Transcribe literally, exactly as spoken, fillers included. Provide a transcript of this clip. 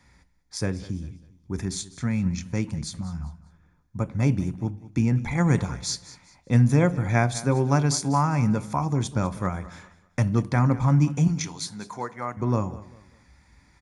said he, with his strange vacant smile. But maybe it will be in paradise, and there perhaps they will let us lie in the Father's belfry, and look down upon the angels in the courtyard below.